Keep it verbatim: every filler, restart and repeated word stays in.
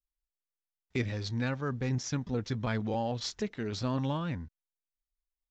It has never been simpler to buy wall stickers online.